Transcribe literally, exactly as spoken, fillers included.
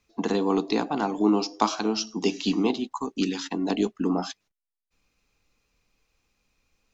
revoloteaban algunos pájaros de quimérico y legendario plumaje.